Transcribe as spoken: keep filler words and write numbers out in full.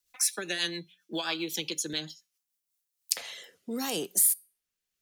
for then why you think it's a myth. Right.